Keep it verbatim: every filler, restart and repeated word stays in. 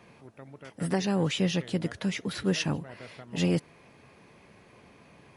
Zdarzało się, że kiedy ktoś usłyszał, że jest